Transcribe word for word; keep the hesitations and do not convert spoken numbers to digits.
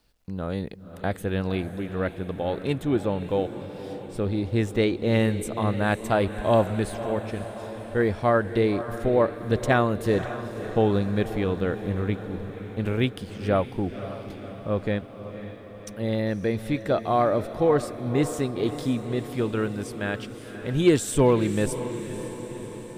you know, accidentally redirected the ball into his own goal. So he, his day ends on that type of misfortune. Very hard day for the talented holding midfielder Enrique, Enrique João Ku. Okay. And Benfica are, of course, missing a key midfielder in this match. And he is sorely missed.